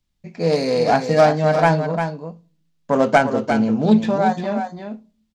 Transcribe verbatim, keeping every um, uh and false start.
que hace daño a rango, por lo tanto tiene mucho daño